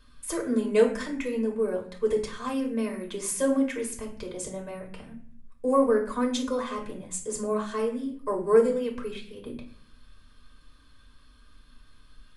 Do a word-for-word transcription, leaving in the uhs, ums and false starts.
Certainly no country in the world with a tie of marriage is so much respected as in America, or where conjugal happiness is more highly or worthily appreciated.